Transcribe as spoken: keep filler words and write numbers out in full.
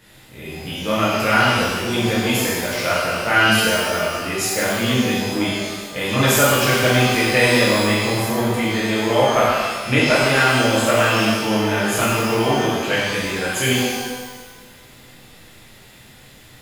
eh, di Donald Trump, le cui interviste rilasciate all'Ansia, alla tedesca Bild, in cui eh, non è stato certamente tenero nei confronti dell'Europa. Ne parliamo stamani con Alessandro Colombo, docente di relazioni